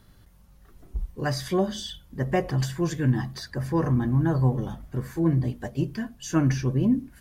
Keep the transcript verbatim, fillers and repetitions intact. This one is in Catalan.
Les flors, de pètals fusionats que formen una gola profunda i petita, són sovint